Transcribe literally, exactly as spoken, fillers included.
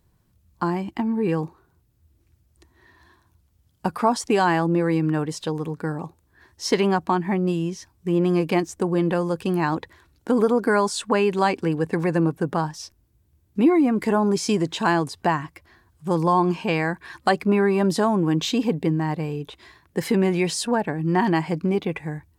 I am real. Across the aisle, Miriam noticed a little girl. Sitting up on her knees, leaning against the window looking out, the little girl swayed lightly with the rhythm of the bus. Miriam could only see the child's back, the long hair, like Miriam's own when she had been that age, the familiar sweater Nana had knitted her.